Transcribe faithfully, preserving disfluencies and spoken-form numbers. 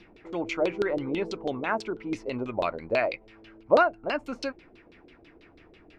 treasure and municipal masterpiece into the modern day. But that's the